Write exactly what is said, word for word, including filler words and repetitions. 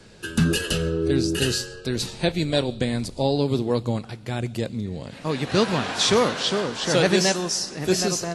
There's there's there's heavy metal bands all over the world going, I gotta get me one. Oh, you build one? Sure, sure, sure. So heavy this, metals, heavy this metal is, bands.